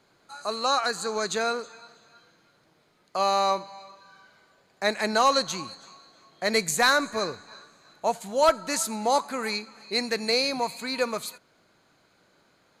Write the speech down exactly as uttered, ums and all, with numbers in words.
Allah Azza wa Jal, uh, an analogy, an example of what this mockery in the name of freedom of speech